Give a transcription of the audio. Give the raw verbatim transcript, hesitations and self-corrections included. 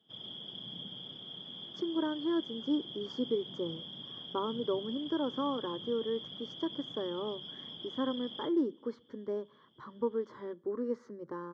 친구랑 헤어진 지 이십 일째. 마음이 너무 힘들어서 라디오를 듣기 시작했어요. 이 사람을 빨리 잊고 싶은데 방법을 잘 모르겠습니다.